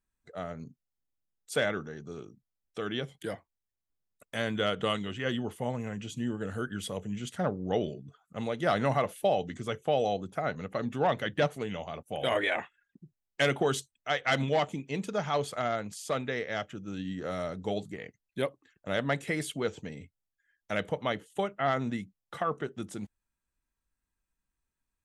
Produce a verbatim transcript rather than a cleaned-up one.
on Saturday, the thirtieth. Yeah. And uh, Dawn goes, yeah, you were falling and I just knew you were going to hurt yourself. And you just kind of rolled. I'm like, yeah, I know how to fall because I fall all the time. And if I'm drunk, I definitely know how to fall. Oh, yeah. And of course, I, I'm walking into the house on Sunday after the uh, Gold game. Yep. And I have my case with me. And I put my foot on the carpet that's in